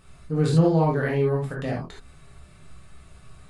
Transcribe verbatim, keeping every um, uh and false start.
There was no longer any room for doubt.